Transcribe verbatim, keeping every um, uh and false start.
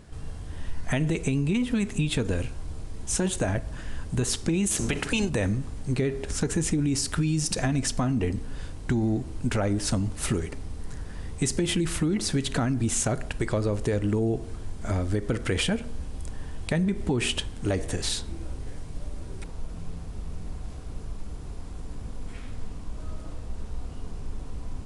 and they engage with each other such that the space between them get successively squeezed and expanded to drive some fluid, especially fluids which can't be sucked because of their low uh, vapor pressure can be pushed like this.